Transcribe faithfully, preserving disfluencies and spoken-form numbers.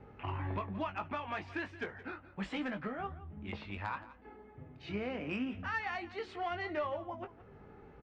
But what about my sister? We're saving a girl? Is she hot? Jay, I, I just want to know what... what